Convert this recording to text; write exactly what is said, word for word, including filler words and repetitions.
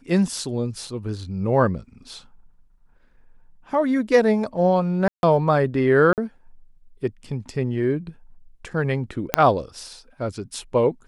insolence of his Normans. "How are you getting on now, my dear?" it continued, turning to Alice as it spoke.